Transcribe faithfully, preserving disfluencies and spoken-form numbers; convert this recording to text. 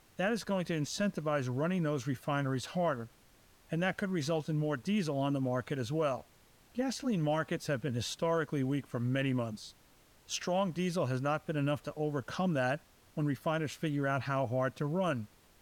that is going to incentivize running those refineries harder, and that could result in more diesel on the market as well. Gasoline markets have been historically weak for many months. Strong diesel has not been enough to overcome that when refiners figure out how hard to run.